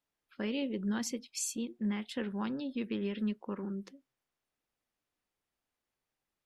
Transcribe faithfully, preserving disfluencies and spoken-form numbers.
Фирі відносять всі не червоні ювелірні корунти.